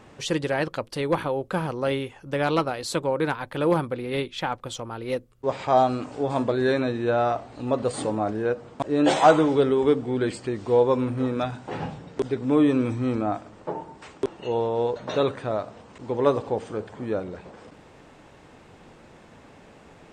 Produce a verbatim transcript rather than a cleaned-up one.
shir jaraa'id qabtay waxa uu ka hadlay dagaalada isagoo dhinaca kale u hambaliyay shacabka Soomaaliyeed. Waxaan u hambaliyaynayaa ummadda Soomaaliyeed in cadawga looga guuleystay goobo muhiim ah, degmooyin muhiim ah oo dalka gobolada Koonfureed ku yaala.